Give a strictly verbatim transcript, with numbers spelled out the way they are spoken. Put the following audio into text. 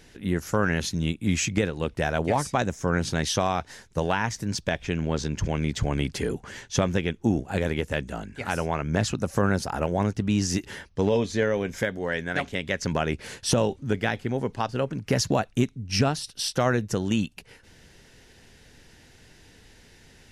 your furnace, and you, you should get it looked at. I yes. walked by the furnace, and I saw the last inspection was in twenty twenty-two. So I'm thinking, ooh, I got to get that done. Yes. I don't want to mess with the furnace. I don't want it to be z- below zero in February, and then nope. I can't get somebody. So the guy came over, popped it open. Guess what? It just started to leak.